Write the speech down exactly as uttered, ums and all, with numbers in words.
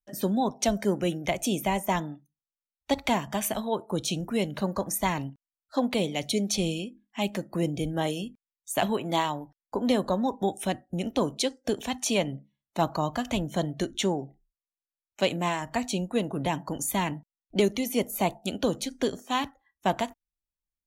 số một trong Cửu Bình đã chỉ ra rằng tất cả các xã hội của chính quyền không cộng sản, không kể là chuyên chế hay cực quyền đến mấy, xã hội nào cũng đều có một bộ phận những tổ chức tự phát triển và có các thành phần tự chủ. Vậy mà các chính quyền của Đảng Cộng sản đều tiêu diệt sạch những tổ chức tự phát và các